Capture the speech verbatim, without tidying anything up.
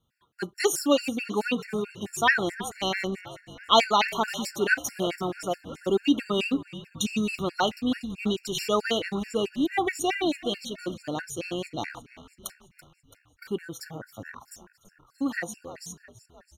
But this is what he's been going through in silence, and I liked how she stood up to him and was like, what are we doing? Do you even like me? You need to show it. And he said, you never said anything. She goes, well, I'm saying that. Kudos to her for that. Who has yours?